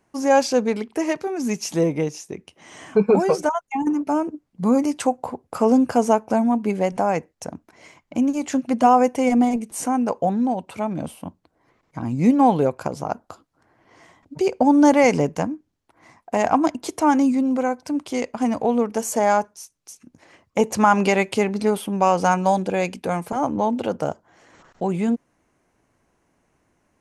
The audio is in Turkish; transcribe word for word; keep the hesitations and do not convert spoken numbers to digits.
yaşla birlikte hepimiz içliğe geçtik. O Doğru. yüzden yani ben böyle çok kalın kazaklarıma bir veda ettim. En iyi, çünkü bir davete yemeğe gitsen de onunla oturamıyorsun. Yani yün oluyor kazak. Bir onları eledim. Ee, ama iki tane yün bıraktım ki hani olur da seyahat etmem gerekir. Biliyorsun bazen Londra'ya gidiyorum falan. Londra'da o yün